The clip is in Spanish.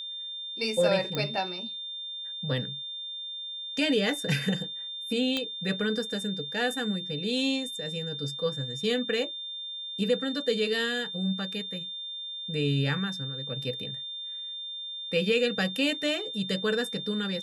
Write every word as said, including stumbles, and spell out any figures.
Listo, a Por ver, ejemplo, cuéntame. bueno, ¿qué harías si de pronto estás en tu casa muy feliz, haciendo tus cosas de siempre, y de pronto te llega un paquete de Amazon o de cualquier tienda? Te llega el paquete y te acuerdas que tú no habías